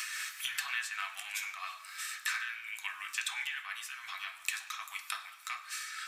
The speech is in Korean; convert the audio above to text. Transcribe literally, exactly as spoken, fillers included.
인터넷이나 뭔가 다른 걸로 이제 전기를 많이 쓰는 방향으로 계속 가고 있다 보니까